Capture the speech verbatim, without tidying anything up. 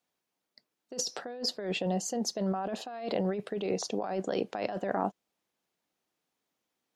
This prose version has since been modified and reproduced widely by other authors.